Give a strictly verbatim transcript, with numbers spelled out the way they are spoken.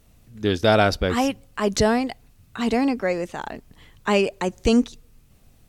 there's that aspect. I, I don't I don't agree with that. I, I think